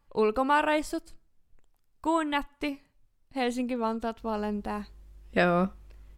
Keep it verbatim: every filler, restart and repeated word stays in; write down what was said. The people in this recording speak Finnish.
ulkomaanreissut. Kuun nätti. Helsinki-Vantaat vaan lentää. Joo.